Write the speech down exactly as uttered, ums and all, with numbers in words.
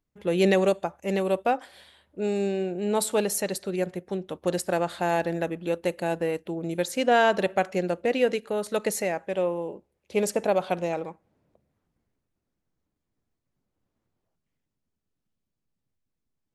Y en Europa, en Europa mm, no sueles ser estudiante y punto. Puedes trabajar en la biblioteca de tu universidad, repartiendo periódicos, lo que sea, pero tienes que trabajar de algo.